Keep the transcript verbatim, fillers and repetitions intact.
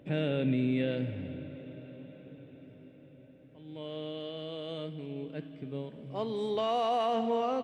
حامية. الله أكبر. الله أكبر.